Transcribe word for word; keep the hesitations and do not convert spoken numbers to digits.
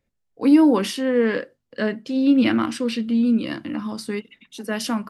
我因为我是呃第一年嘛，硕士第一年，然后所以是在上